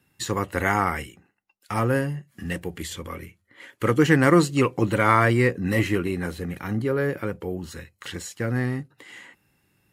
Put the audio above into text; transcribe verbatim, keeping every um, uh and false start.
popisovat ráj, ale nepopisovali, protože na rozdíl od ráje nežili na zemi andělé, ale pouze křesťané,